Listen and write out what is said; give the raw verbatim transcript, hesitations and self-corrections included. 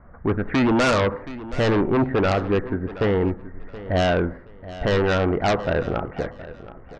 With a three D mouse, panning into an object is the same as panning around the outside of an object.